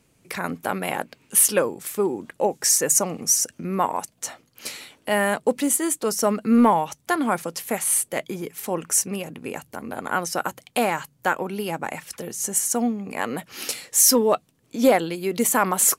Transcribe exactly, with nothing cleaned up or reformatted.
kanta med slow food och säsongsmat. Eh, och precis då som maten har fått fäste i folks medvetanden, alltså att äta och leva efter säsongen, så gäller ju detsamma